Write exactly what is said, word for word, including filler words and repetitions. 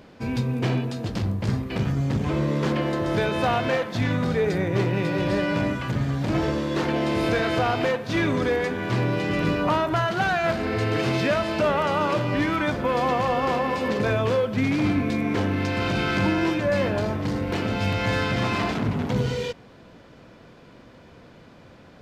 Since I met Judy, since I met Judy, all my life just a beautiful melody. Ooh, yeah.